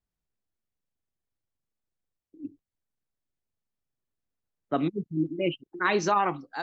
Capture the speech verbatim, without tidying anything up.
طب ماشي ماشي، انا عايز اعرف